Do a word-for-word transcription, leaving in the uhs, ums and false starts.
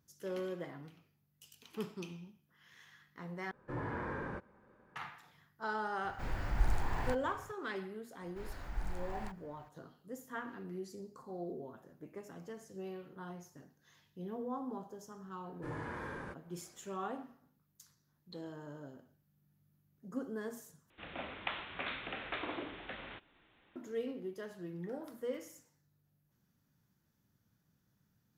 stir them. And then uh, the last time I used, I used warm water. This time I'm using cold water because I just realized that, you know, warm water somehow will uh, destroy the goodness. Drink, you just remove this